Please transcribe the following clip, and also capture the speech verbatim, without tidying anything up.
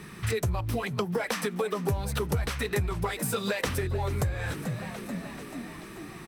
Did my point directed, with the wrongs corrected and the right selected. One man.